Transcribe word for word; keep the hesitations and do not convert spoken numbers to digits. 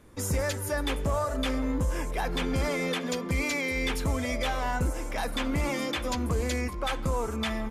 Сердцем упорным, как умеет любить хулиган, как умеет он быть покорным.